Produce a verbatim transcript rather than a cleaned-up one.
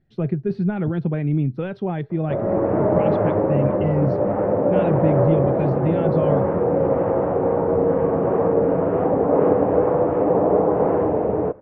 So like, this is not a rental by any means. So that's why I feel like the prospect thing is not a big deal, because the odds are